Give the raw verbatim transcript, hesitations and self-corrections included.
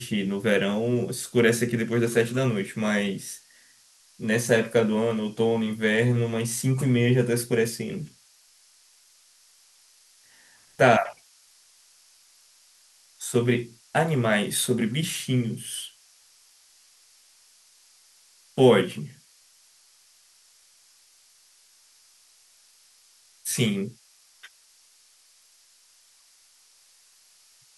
no verão escurece aqui depois das sete da noite, mas nessa época do ano, outono, inverno, umas cinco e meia já tá escurecendo. Tá, sobre animais, sobre bichinhos. Pode, sim.